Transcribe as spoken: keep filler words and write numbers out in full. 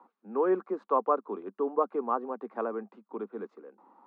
নোয়েলকে stopper করে টোম্বাকে মাঝমাঠে খেলাবেন ঠিক করে ফেলেছিলেন।